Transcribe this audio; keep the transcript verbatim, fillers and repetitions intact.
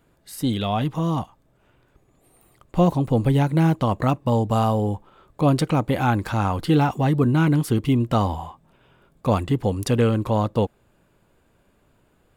สี่ร้อยพ่อพ่อของผมพยักหน้าตอบรับเบาๆก่อนจะกลับไปอ่านข่าวที่ละไว้บนหน้าหนังสือพิมพ์ต่อก่อนที่ผมจะเดินคอตก